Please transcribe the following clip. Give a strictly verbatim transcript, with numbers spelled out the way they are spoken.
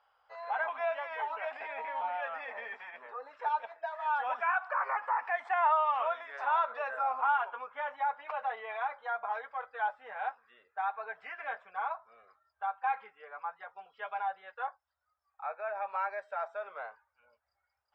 अरे हो गया जी, हो गया जी, हो गया जी। चोली छाप जिंदाबाद। चोली छाप का नेता कैसा हो? चोली छाप जैसा हो। हाँ तो मुखिया जी आप ही बताइएगा कि आप भावी प्रत्याशी हैं, तो आप अगर जीत गए चुनाव तो आप क्या कीजिएगा? मान लीजिए आपको मुखिया बना दिए तो? अगर हम आगे शासन में